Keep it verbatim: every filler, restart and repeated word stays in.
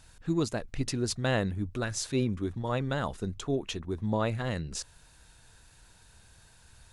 Who was that pitiless man who blasphemed with my mouth and tortured with my hands?